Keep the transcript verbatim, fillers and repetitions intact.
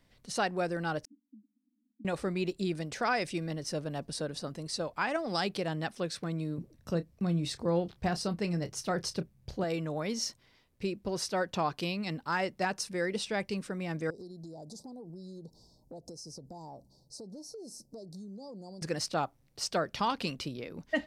decide whether or not it's, you know, for me to even try a few minutes of an episode of something. So I don't like it on Netflix when you click, when you scroll past something and it starts to play noise. People start talking, and I that's very distracting for me. I'm very A D D. I just want to read what this is about. So this is like, you know, no one's going to stop start talking to you.